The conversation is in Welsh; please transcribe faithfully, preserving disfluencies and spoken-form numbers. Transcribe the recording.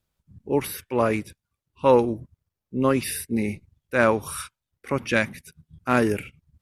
Wrthblaid, how, noethni, dewch, project, aur.